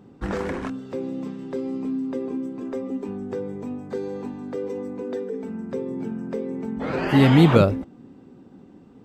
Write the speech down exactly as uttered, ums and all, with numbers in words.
The amoeba.